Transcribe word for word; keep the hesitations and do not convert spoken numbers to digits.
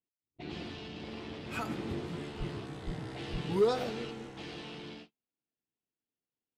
Ha! What?